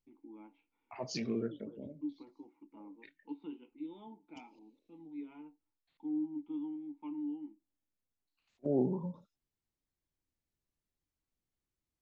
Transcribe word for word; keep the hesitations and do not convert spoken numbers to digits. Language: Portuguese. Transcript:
cinco lugares. Ah, cinco lugares, super, super confortável. Ou seja, ele é um carro familiar com o motor de um Fórmula um. Uh.